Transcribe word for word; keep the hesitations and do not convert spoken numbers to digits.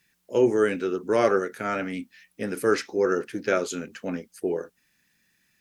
over into the broader economy in the first quarter of two thousand twenty-four.